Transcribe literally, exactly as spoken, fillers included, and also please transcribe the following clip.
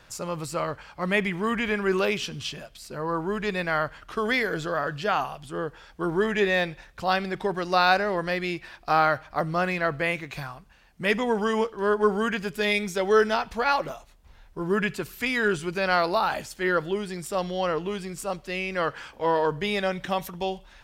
Some of us are, are maybe rooted in relationships, or we're rooted in our careers or our jobs, or we're rooted in climbing the corporate ladder, or maybe our, our money in our bank account. Maybe we're, we're, we're rooted to things that we're not proud of. We're rooted to fears within our lives, fear of losing someone or losing something or, or, or being uncomfortable.